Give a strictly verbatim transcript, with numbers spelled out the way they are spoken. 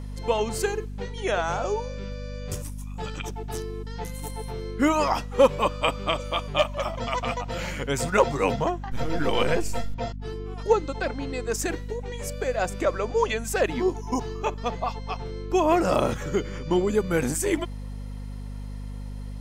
Bowser, miau. ¿Es una broma? ¿Lo es? Cuando termine de ser pupis, verás que hablo muy en serio. ¡Para! Me voy a ver encima.